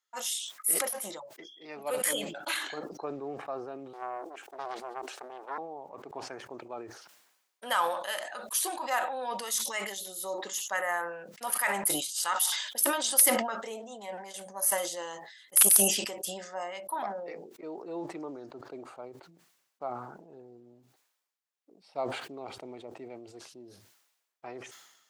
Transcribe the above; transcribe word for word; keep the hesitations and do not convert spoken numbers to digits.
se partiram. E, e agora, quando, quando um faz anos, os colegas dos outros também vão, ou tu consegues controlar isso? Não, uh, costumo convidar um ou dois colegas dos outros para um, não ficarem tristes, sabes? Mas também lhes dou sempre uma prendinha, mesmo que não seja assim significativa. É como... eu, eu, eu ultimamente o que tenho feito, pá, hum, sabes que nós também já tivemos aqui, pá,